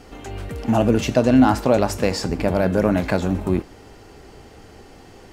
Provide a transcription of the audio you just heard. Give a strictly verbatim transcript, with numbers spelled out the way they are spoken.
ma la velocità del nastro è la stessa di che avrebbero nel caso in cui